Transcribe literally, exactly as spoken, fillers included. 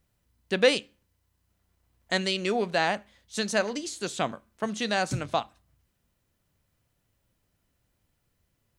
debate. And they knew of that since at least the summer from two thousand five.